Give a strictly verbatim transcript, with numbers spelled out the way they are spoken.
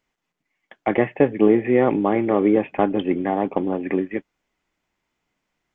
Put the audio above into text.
Aquesta església mai no havia estat designada com l'església